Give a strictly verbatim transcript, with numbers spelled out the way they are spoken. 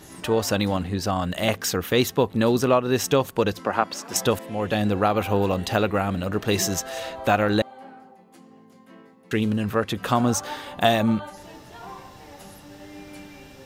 To us, anyone who's on X or Facebook knows a lot of this stuff, but it's perhaps the stuff more down the rabbit hole on Telegram and other places that are less extreme in inverted commas. Um,